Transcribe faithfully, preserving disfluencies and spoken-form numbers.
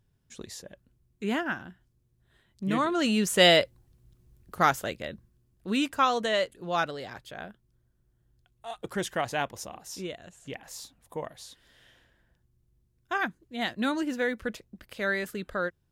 usually sit. Yeah. Normally you sit cross-legged. We called it Wadaliacha. Uh, crisscross applesauce. Yes. Yes, of course. Ah, yeah. Normally he's very pre- precariously perched.